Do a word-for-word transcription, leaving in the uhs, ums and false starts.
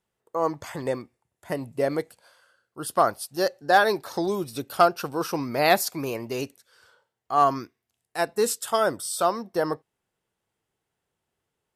um, pandem- pandemic response. Th- that includes the controversial mask mandate. Um, at this time, some Democrats